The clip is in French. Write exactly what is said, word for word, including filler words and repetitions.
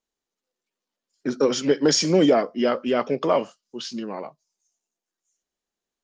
Mais, mais sinon, il y a, il y a, il y a Conclave au cinéma, là.